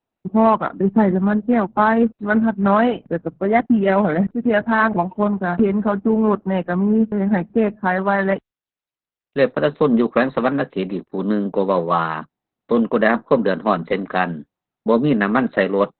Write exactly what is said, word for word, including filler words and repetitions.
พ่อก็ไปใส่น้ำมันแก้วไปมันหัดน้อยแต่ก็ประหยัดเที่ยวหั่นแหละคือเที่ยวทางบางคนก็เห็นเขาจูงรถแน่ก็มีให้แก้ไขไว้แล้วและประชาชนอยู่แขวงสะวรรณเขตอีกผู้หนึ่งก็เว้าว่าตนก็ได้รับความเดือดร้อนเช่นกันบ่มีน้ำมันใส่รถ